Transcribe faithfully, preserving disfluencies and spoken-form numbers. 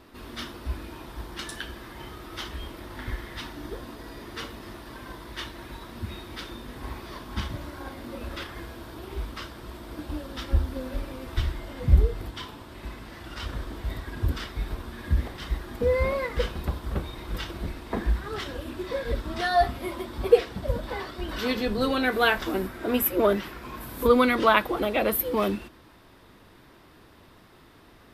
Juju, blue one or black one? Let me see one. Blue one or black one? I gotta see one.